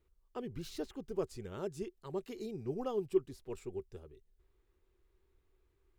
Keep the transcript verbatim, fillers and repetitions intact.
আমি বিশ্বাস করতে পারছি না যে আমাকে এই নোংরা অঞ্চলটি স্পর্শ করতে হবে।